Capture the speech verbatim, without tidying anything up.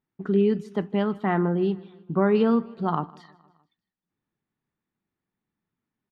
Includes the Pell family burial plot.